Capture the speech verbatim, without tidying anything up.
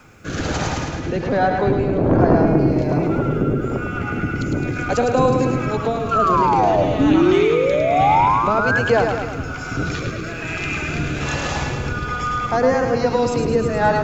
देखो यार कोई नहीं रुका यार नहीं है यार। अच्छा बताओ उस दिन वो कौन था जो लेके आया? माँ भी थी क्या? अरे यार भैया बहुत सीरियस है यार।